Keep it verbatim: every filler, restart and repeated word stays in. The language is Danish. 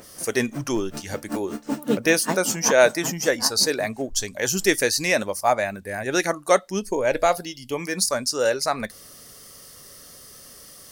for den udåd, de har begået. Og det, der synes jeg, det synes jeg i sig selv er en god ting. Og jeg synes, det er fascinerende, hvor fraværende det er. Jeg ved ikke, har du et godt bud på? Er det bare fordi, de dumme venstreorienterede alle sammen er